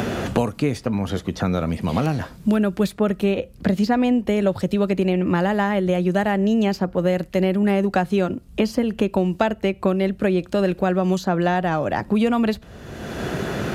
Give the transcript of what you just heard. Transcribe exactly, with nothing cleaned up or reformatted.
¿Por qué estamos escuchando ahora mismo a Malala? Bueno, pues porque precisamente el objetivo que tiene Malala, el de ayudar a niñas a poder tener una educación, es el que comparte con el proyecto del cual vamos a hablar ahora, cuyo nombre es